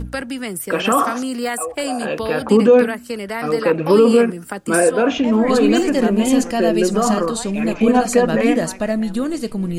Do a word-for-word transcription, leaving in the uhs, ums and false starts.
supervivencia de las familias. Amy Poe, directora general de la O I M, enfatizó: los niveles de remesas cada vez más altos son una cuerda salvavidas para millones de comunidades